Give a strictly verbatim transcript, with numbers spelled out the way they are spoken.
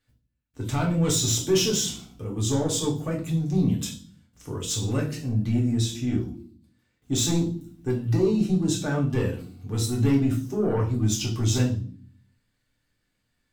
The timing was suspicious, but it was also quite convenient for a select and devious few. You see, the day he was found dead was the day before he was to present